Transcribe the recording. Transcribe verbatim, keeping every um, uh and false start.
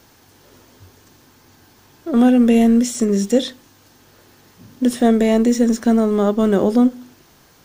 Umarım beğenmişsinizdir. Lütfen beğendiyseniz kanalıma abone olun.